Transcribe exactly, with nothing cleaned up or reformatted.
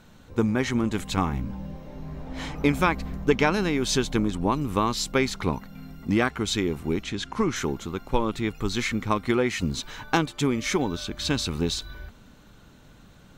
the measurement of time. In fact, the Galileo system is one vast space clock, the accuracy of which is crucial to the quality of position calculations and to ensure the success of this.